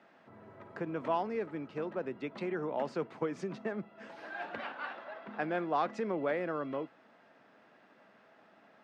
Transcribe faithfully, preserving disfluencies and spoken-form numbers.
Could Navalny have been killed by the dictator who also poisoned him and then locked him away in a remote